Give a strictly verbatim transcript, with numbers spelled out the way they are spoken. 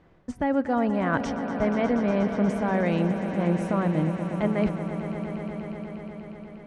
As they were going out, they met a man from Cyrene named Simon, and they